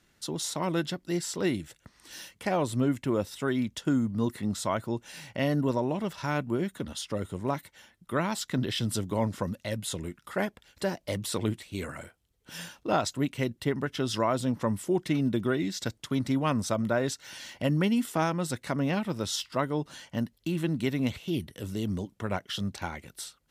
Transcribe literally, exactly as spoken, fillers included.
or silage up their sleeve. Cows moved to a three two milking cycle, and with a lot of hard work and a stroke of luck, grass conditions have gone from absolute crap to absolute hero. Last week had temperatures rising from fourteen degrees to twenty-one some days, and many farmers are coming out of the struggle and even getting ahead of their milk production targets.